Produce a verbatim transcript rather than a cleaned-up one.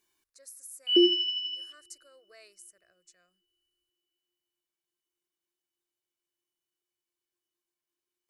Just the same, you'll have to go away, said Ojo.